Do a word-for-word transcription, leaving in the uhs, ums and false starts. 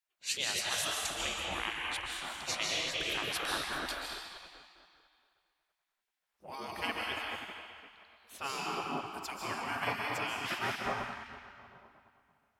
She has less than twenty-four hours before the change becomes permanent. Well, okay, buddy. So, it's a horror movie. It's a